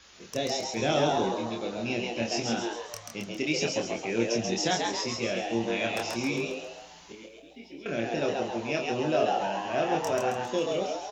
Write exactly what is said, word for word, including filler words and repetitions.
está desesperado porque tiene una economía que está encima en trizas porque quedó hecho un desastre, Siria después de una guerra civil. Eh, bueno, esta es la oportunidad por un lado para traerlos para nosotros,